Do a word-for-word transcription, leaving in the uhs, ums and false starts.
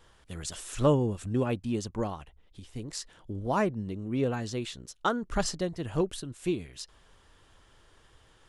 There is a flow of new ideas abroad, he thinks, widening realizations, unprecedented hopes and fears.